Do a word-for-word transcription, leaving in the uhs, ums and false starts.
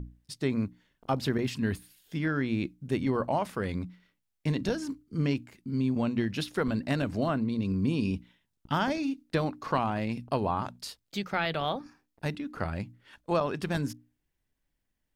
interesting observation or theory that you were offering. And it does make me wonder, just from an N of one, meaning me, I don't cry a lot. Do you cry at all? I do cry. Well, it depends